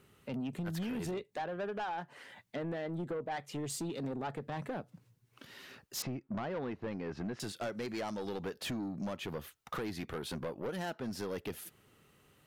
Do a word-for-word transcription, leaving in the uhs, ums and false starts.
and you can That's use crazy. it, da da da da da, and then you go back to your seat and they lock it back up. See, my only thing is, and this is uh, maybe I'm a little bit too much of a f- crazy person, but what happens like if